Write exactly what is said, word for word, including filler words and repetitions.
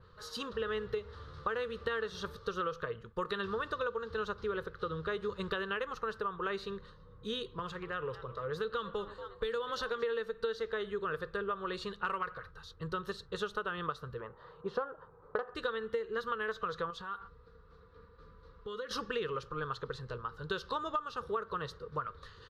simplemente para evitar esos efectos de los kaiju, porque en el momento que el oponente nos activa el efecto de un kaiju, encadenaremos con este Bamboolizing y vamos a quitar los contadores del campo, pero vamos a cambiar el efecto de ese kaiju con el efecto del Bamboolizing a robar cartas. Entonces eso está también bastante bien, y son prácticamente las maneras con las que vamos a poder suplir los problemas que presenta el mazo. Entonces, ¿cómo vamos a jugar con esto? Bueno,